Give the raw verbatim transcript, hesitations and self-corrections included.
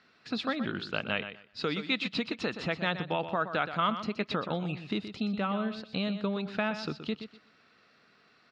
Texas Rangers that night. So you can get your tickets at tech night the ballpark dot com. Tickets are only fifteen dollars and going fast, so get